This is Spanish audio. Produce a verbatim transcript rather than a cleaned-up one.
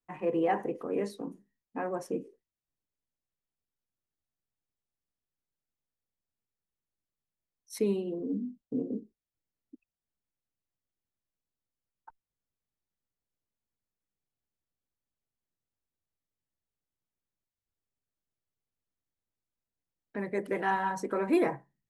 a geriátrico y eso, algo así. Sí, sí. Pero que de la psicología.